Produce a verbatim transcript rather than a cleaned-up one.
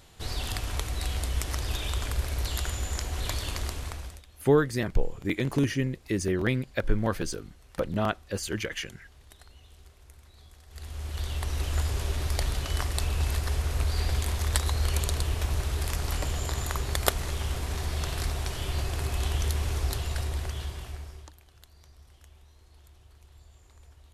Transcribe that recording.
For example, the inclusion is a ring epimorphism, but not S-surjection.